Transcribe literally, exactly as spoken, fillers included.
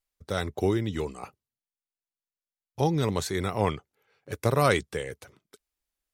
Tän kuin juna. Ongelma siinä on, että raiteet,